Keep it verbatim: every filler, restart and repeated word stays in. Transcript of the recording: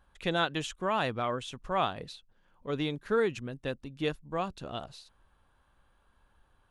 cannot describe our surprise or the encouragement that the gift brought to us.